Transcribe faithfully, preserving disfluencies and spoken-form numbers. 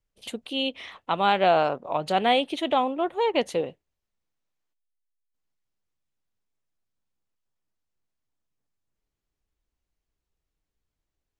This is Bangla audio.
কিছু কি আমার আহ, অজানাই কিছু ডাউনলোড হয়ে গেছে?